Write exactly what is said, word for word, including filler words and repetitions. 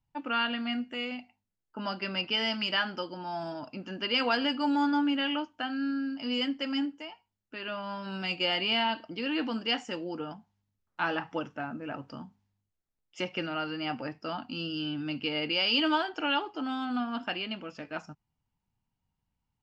Probablemente como que me quede mirando, como intentaría igual de como no mirarlos tan evidentemente, pero me quedaría, yo creo que pondría seguro a las puertas del auto, si es que no lo tenía puesto, y me quedaría ahí nomás dentro del auto, no, no bajaría ni por si acaso.